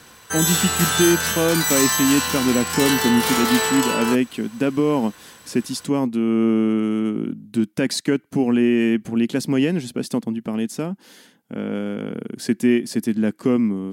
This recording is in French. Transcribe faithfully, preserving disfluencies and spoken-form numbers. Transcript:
En difficulté, Trump a essayé de faire de la com comme il fait d'habitude avec d'abord cette histoire de, de tax cut pour les, pour les classes moyennes. Je ne sais pas si tu as entendu parler de ça. Euh, c'était, c'était de la com